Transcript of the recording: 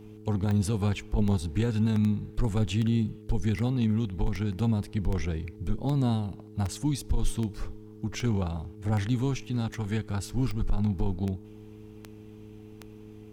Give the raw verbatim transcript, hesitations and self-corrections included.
organizować pomoc biednym, prowadzili powierzony im lud Boży do Matki Bożej, by ona na swój sposób uczyła wrażliwości na człowieka, służby Panu Bogu,